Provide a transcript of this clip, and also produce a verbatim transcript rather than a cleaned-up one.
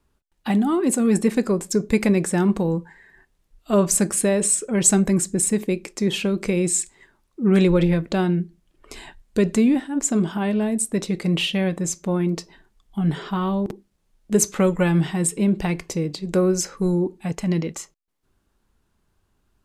I know it's always difficult to pick an example of success or something specific to showcase really what you have done. But do you have some highlights that you can share at this point on how this program has impacted those who attended it?